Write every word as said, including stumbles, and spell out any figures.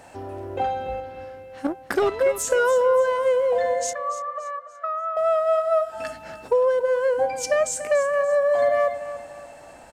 How come it's always when I just got